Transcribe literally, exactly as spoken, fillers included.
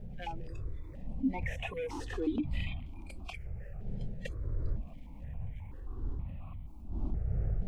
um, next to a street.